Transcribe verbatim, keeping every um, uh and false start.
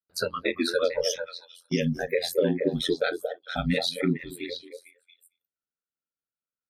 cementiri Saragossa i en aquesta última ciutat a més filosofia.